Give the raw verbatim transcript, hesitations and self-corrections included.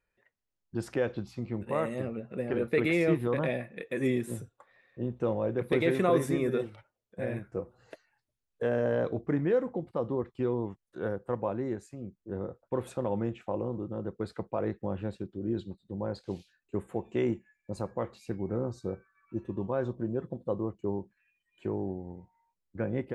Disquete de cinco e um quarto? Lembra, lembra. Eu Aquele peguei. Eu, flexível, né? é, é isso. Então, aí Eu depois peguei o veio o três e finalzinho do. meio. É, É. então. É, o primeiro computador que eu é, trabalhei, assim, é, profissionalmente falando, né, depois que eu parei com agência de turismo e tudo mais, que eu, que eu foquei nessa parte de segurança e tudo mais, o primeiro computador que eu, que eu ganhei, que